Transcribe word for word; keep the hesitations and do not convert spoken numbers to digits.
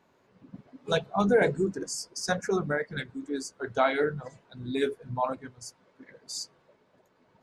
Like other agoutis, Central American agoutis are diurnal and live in monogamous pairs.